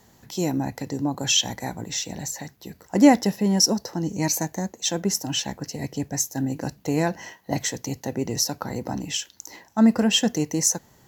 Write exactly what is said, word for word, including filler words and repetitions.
kiemelkedő magasságával is jelezhetjük. A gyertyafény az otthoni érzetet és a biztonságot jelképezte még a tél legsötétebb időszakaiban is. Amikor a sötét éjszak